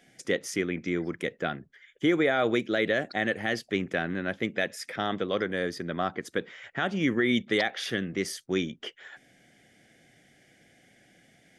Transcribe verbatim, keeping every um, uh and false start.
debt ceiling deal would get done. Here we are a week later, and it has been done, and I think that's calmed a lot of nerves in the markets. But how do you read the action this week?